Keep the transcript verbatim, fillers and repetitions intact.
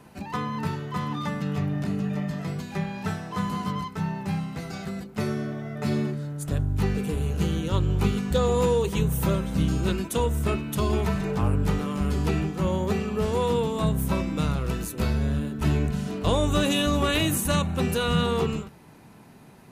Step gaily on we go, heel for heel and toe for toe, arm in arm and row and row, all for Mary's wedding. All the hill ways up and down.